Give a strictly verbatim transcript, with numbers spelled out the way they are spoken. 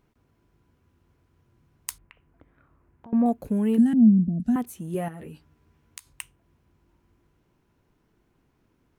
Ọmọkùnrin láàrin bàbá àti ìyá rẹ̀.